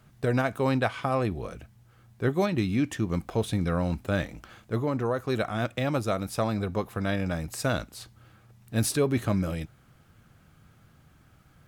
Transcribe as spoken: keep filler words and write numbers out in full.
They're not going to Hollywood. They're going to YouTube and posting their own thing. They're going directly to Amazon and selling their book for ninety-nine cents and still become million.